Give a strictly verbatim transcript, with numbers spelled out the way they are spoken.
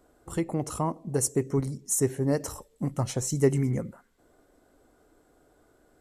Précontraint d'aspect poli, ces fenêtres ont un châssis d'aluminium.